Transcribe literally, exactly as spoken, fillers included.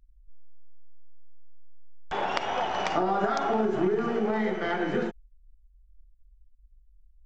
Uh, that was really lame, man. Is this